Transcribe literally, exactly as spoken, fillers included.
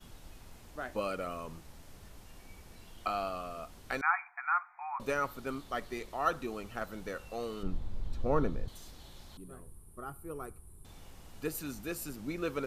Right. But um, uh, and I and I'm all down for them, like they are doing, having their own tournaments, you know. Right. But I feel like this is this is we live in a